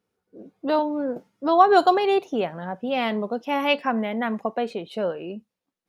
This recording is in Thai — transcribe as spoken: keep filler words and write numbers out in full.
เบล เบลว่าเบลก็ไม่ได้เถียงนะคะพี่แอน เบลก็แค่ให้คำแนะนำเขาไปเฉย ๆ